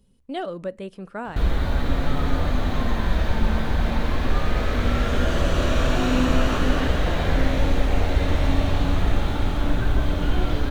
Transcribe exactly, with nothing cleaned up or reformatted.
No, but they can cry.